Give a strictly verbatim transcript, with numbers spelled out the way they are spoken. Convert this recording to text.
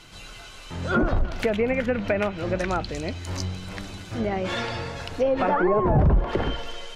Que tiene que ser penoso que te maten, ¿eh? Ya, ya. Partida.